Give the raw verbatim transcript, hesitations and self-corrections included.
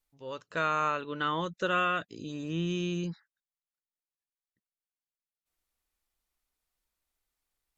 vodka, alguna otra y